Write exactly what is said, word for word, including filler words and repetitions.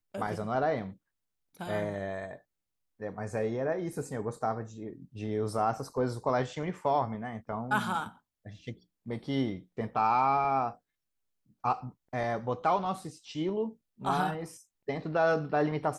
Mas eu não era emo. Tá. É, é, mas aí era isso, assim, eu gostava de, de usar essas coisas. O colégio tinha uniforme, né? Então Aham. a gente tinha que meio que tentar a- é, botar o nosso estilo, Aham. mas dentro da, da limitação